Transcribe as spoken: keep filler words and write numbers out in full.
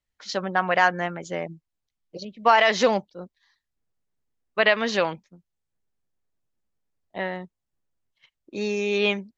que eu chamo de namorado, né? Mas é. A gente bora junto. Moramos junto. É. E